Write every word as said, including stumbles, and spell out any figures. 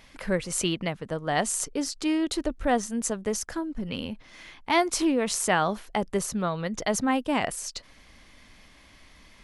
Courtesy, nevertheless, is due to the presence of this company, and to yourself at this moment as my guest.